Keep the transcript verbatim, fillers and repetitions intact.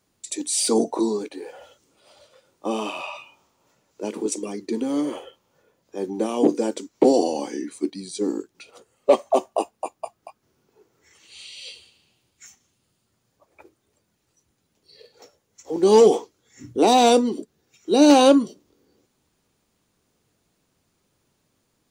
tasted so good. Ah, that was my dinner, and now that boy for dessert. Oh no! Lamb! Lamb!